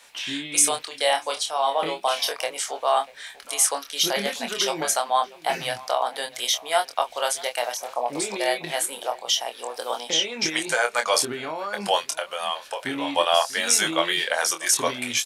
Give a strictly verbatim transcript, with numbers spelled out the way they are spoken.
Viszont ugye, hogyha valóban csökkenni fog a diszkont kislegeknek is a hozama emiatt a döntés miatt, akkor az ugye kevesebb kamatot fog eredményezni lakossági oldalon is. És mit tehetnek az, pont ebben a papírban van a pénzük, ami ehhez a diszkont kis